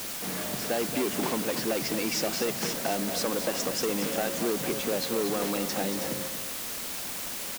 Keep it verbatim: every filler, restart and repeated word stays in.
Today, beautiful complex of lakes in East Sussex, um, some of the best I've seen in fact, real picturesque, real well maintained.